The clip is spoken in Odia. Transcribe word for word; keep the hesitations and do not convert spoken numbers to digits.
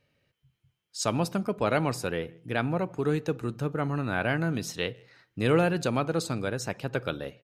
ସମସ୍ତଙ୍କ ପରାମର୍ଶରେ ଗ୍ରାମର ପୁରୋହିତ ବୃଦ୍ଧ ବ୍ରାହ୍ମଣ ନାରାୟଣ ମିଶ୍ରେ ନିରୋଳାରେ ଜମାଦାର ସଙ୍ଗରେ ସାକ୍ଷାତ କଲେ ।